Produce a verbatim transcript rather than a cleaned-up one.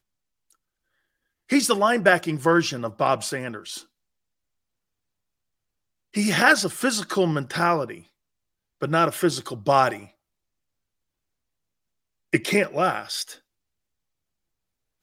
He's the linebacking version of Bob Sanders. He has a physical mentality, but not a physical body. It can't last.